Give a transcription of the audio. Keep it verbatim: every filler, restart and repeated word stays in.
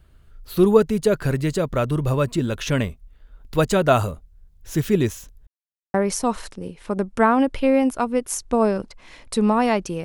सुरुवातीच्या खरजेच्या प्रादुर्भावाची लक्षणे त्वचादाह, syphilis. Very softly, for the brown appearance of it spoiled, to my idea,